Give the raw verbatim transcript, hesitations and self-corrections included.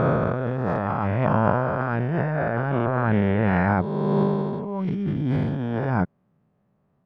ประมาณนี้นะครับ